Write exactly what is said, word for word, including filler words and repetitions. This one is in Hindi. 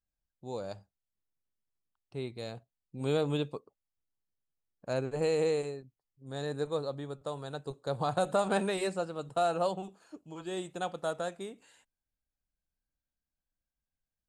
वो है। ठीक है। मुझे मुझे प... अरे मैंने देखो अभी बताऊं, मैं ना तुक्का मारा था, मैंने ये सच बता रहा हूँ। मुझे इतना पता था कि